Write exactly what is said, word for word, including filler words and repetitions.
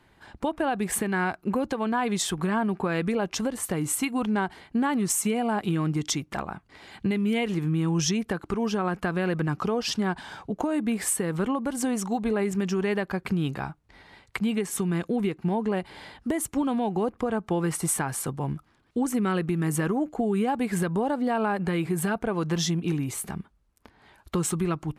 Popela bih se na gotovo najvišu granu koja je bila čvrsta i sigurna, na nju sjela i ondje čitala. Nemjerljiv mi je užitak pružala ta velebna krošnja u kojoj bih se vrlo brzo izgubila između redaka knjiga. Knjige su me uvijek mogle, bez puno mog otpora, povesti sa sobom. Uzimali bi me za ruku i ja bih zaboravljala da ih zapravo držim i listam. To su bila putovanja